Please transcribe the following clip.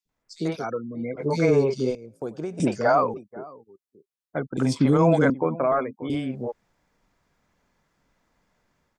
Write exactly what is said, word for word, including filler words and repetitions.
Sí, claro, el muñeco que que fue criticado, porque al principio como que él encontraba al equipo